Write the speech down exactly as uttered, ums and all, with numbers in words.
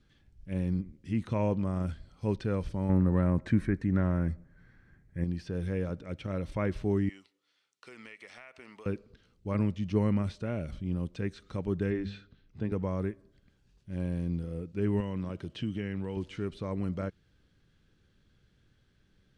And he called my hotel phone around two fifty-nine, and he said, hey, I, I tried to fight for you. Couldn't make it happen, but why don't you join my staff? You know, it takes a couple of days, think about it. And uh, they were on like a two-game road trip, so I went back.